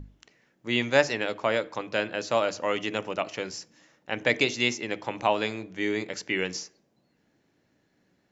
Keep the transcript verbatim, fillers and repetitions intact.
We invest in acquired content as well as original productions and package this in a compelling viewing experience